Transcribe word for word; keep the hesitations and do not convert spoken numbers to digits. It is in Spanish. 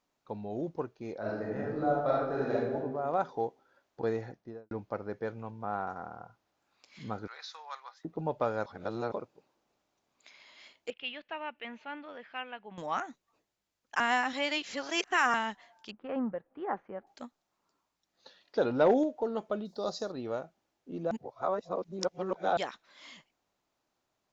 como U porque al tener la parte de la curva abajo, puedes tirarle un par de pernos más, más gruesos o algo así como para agarrarla al cuerpo. Es que yo estaba pensando dejarla como A. A Ferrita, que queda invertida, ¿cierto? Claro, la U con los palitos hacia arriba y la hoja abajo y la coloca. Ya.